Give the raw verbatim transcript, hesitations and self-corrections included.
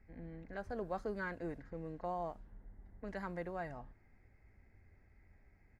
อืมแล้วสรุปว่าคืองานอื่นคือมึงก็มึงจะทำไปด้วยเหรอ